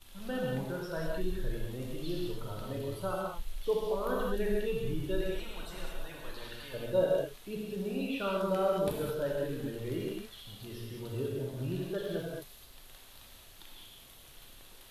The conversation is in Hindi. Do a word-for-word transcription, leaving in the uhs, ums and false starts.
मैं मोटरसाइकिल खरीदने के लिए दुकान में घुसा तो पाँच मिनट के भीतर ही मुझे अपने बजट के अंदर इतनी शानदार मोटरसाइकिल मिल गई जिसकी मुझे उम्मीद तक न थी।